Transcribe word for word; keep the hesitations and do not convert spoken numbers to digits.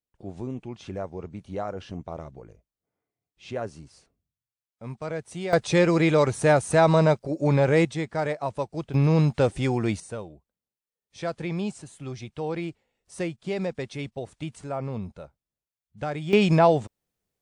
cuvântul și le-a vorbit iarăși în parabole. Și a zis: Împărăția cerurilor se aseamănă cu un rege care a făcut nuntă fiului său și a trimis slujitorii să-i cheme pe cei poftiți la nuntă, dar ei n-au